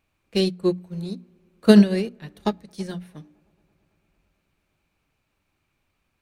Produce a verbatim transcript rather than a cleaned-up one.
Keiko Kuni, Konoe a trois petits-enfants.